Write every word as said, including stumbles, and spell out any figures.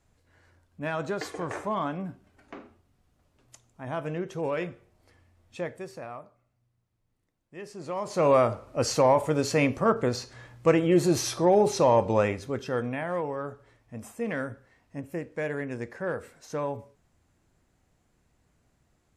Now, just for fun, I have a new toy. Check this out. This is also a, a saw for the same purpose, but it uses scroll saw blades, which are narrower and thinner and fit better into the kerf. So